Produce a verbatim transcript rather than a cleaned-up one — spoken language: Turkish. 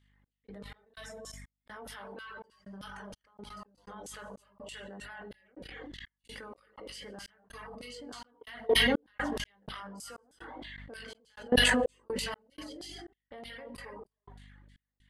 daha farklı daha tatlı sağlıklı şeyler vermiyorum. Çünkü o şeyler korktuğu için benim abisi öyle şeylerden çok hoşlandığı için ben korkuyorum.